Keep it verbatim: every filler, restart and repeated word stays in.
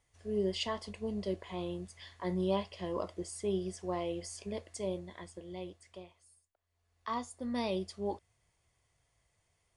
Through the shattered window panes, and the echo of the sea's waves slipped in as a late guest. As the maids walked